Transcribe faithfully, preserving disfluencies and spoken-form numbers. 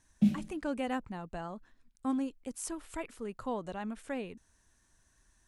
I think I'll get up now, Belle, only it's so frightfully cold that I'm afraid.